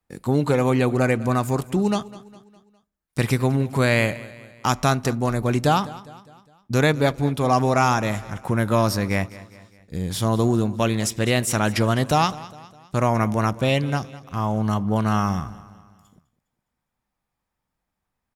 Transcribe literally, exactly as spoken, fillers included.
Comunque le voglio augurare buona fortuna, perché comunque ha tante buone qualità. Dovrebbe appunto lavorare alcune cose che eh, sono dovute un po' all'inesperienza, alla giovane età, però ha una buona penna, ha una buona